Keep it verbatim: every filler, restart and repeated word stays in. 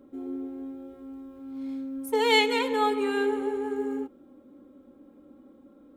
Senin o gün